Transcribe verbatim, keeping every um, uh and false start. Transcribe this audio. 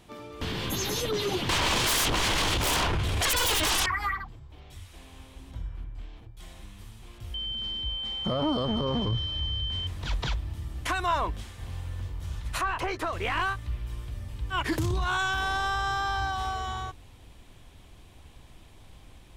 Oh. Come on! Ha! Hey, Tolia! Ah!